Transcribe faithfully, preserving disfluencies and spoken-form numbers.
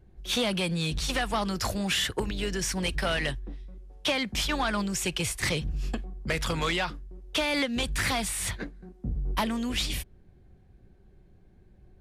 Qui a gagné? Qui va voir nos tronches au milieu de son école? Quel pion allons-nous séquestrer? Maître Moya. Quelle maîtresse allons-nous gifler?